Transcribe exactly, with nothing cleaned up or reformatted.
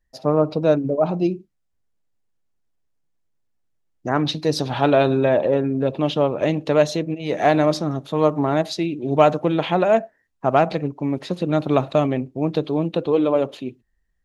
اتفرج كده لوحدي. يا عم مش انت لسه في الحلقة ال ال اتناشر؟ انت بقى سيبني انا مثلا هتفرج مع نفسي، وبعد كل حلقة هبعت لك الكوميكسات اللي انا طلعتها منه، وانت وانت تقول لي رأيك فيه.